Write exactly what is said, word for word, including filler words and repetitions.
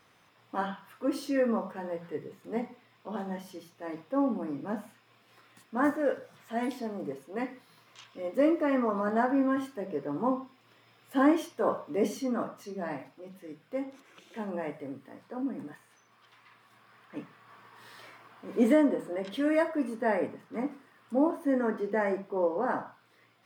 まあ、復習も兼ねてですね、お話ししたいと思います。まず最初にですね、前回も学びましたけども、祭司と弟子の違いについて考えてみたいと思います。はい、以前ですね、旧約時代ですね、モーセの時代以降は